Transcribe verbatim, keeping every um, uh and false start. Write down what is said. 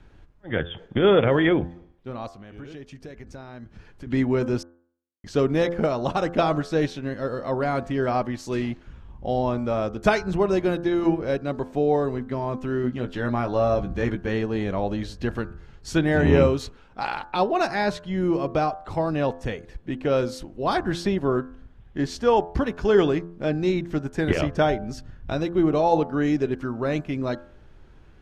Guys, good. How are you? Doing awesome, man. Appreciate you taking time to be with us. So, Nick, a lot of conversation around here, obviously, on uh, the Titans. What are they going to do at number four? And we've gone through, you know, Jeremiah Love and David Bailey and all these different scenarios. Mm-hmm. I, I want to ask you about Carnell Tate, because wide receiver is still pretty clearly a need for the Tennessee yeah. Titans. I think we would all agree that if you're ranking like